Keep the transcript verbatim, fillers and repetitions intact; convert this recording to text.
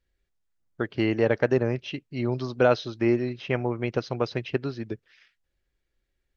porque ele era cadeirante e um dos braços dele tinha movimentação bastante reduzida.